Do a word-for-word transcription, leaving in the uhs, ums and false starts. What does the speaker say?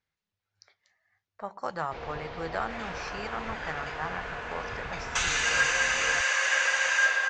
Poco dopo le due donne uscirono per andare alla corte da Stephen.